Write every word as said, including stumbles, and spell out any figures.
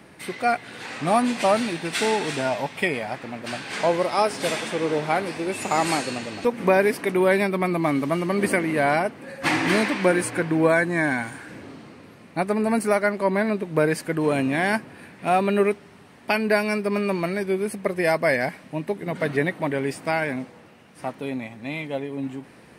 suka nonton itu tuh udah oke okay ya teman-teman. Overall secara keseluruhan itu tuh sama teman-teman. Untuk baris keduanya teman-teman, teman-teman bisa lihat ini untuk baris keduanya. Nah teman-teman silahkan komen untuk baris keduanya, uh, menurut pandangan teman-teman itu tuh seperti apa ya untuk Innova Genik Modelista yang satu ini. Nih kali unjuk